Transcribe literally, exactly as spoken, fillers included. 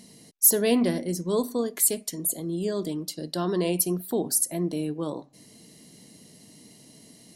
Surrender is willful acceptance and yielding to a dominating force and their will.